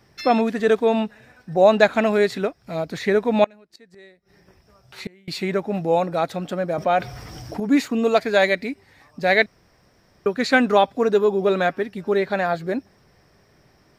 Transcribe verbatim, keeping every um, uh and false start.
পুষ্পা মুভিতে যেরকম বন দেখানো হয়েছিল তো সেরকম মনে হচ্ছে যে সেই সেই রকম বন গা ছমছমে ব্যাপার, খুবই সুন্দর লাগছে জায়গাটি। জায়গার লোকেশন ড্রপ করে দেবো গুগল ম্যাপের, কী করে এখানে আসবেন।